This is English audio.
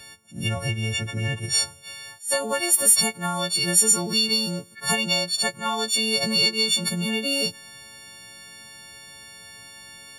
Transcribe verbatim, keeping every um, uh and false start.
Neo-aviation communities. So what is this technology? This is a leading, cutting-edge technology in the aviation community.